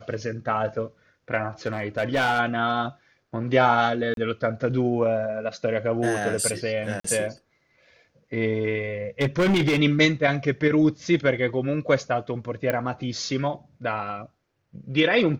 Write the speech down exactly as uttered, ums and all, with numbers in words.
rappresentato tra la nazionale italiana, mondiale dell'ottantadue, la storia che ha avuto, eh, le sì, presenze. Eh, sì. E, e poi mi viene in mente anche Peruzzi, perché comunque è stato un portiere amatissimo da, direi un,